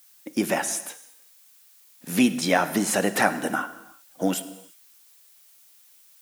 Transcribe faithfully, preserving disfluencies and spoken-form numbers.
i väst. Vidja visade tänderna. Hon